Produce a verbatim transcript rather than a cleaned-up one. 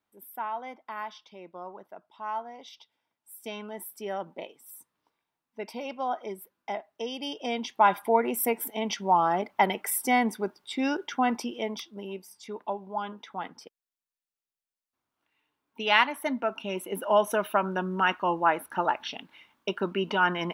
It's a solid ash table with a polished stainless steel base. The table is eighty inch by forty-six inch wide and extends with two twenty inch leaves to a one twenty. The Addison bookcase is also from the Michael Weiss collection. It could be done in